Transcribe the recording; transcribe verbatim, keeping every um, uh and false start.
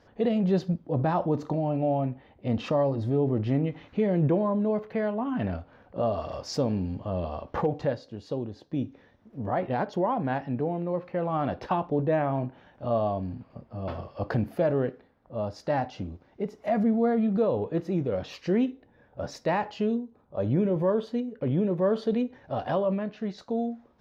It ain't just about what's going on in Charlottesville, Virginia. Here in Durham, North Carolina, uh, some uh, protesters, so to speak, right? That's where I'm at in Durham, North Carolina, toppled down um, uh, a Confederate uh, statue. It's everywhere you go. It's either a street, a statue, a university, a university, a elementary school.